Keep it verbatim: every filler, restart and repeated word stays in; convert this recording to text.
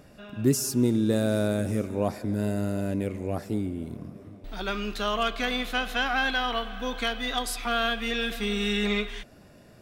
بسم الله الرحمن الرحيم. ألم تر كيف فعل ربك بأصحاب الفيل